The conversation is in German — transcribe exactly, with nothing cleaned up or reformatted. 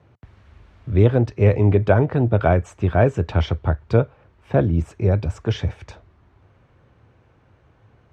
Während er in Gedanken bereits die Reisetasche packte, verließ er das Geschäft.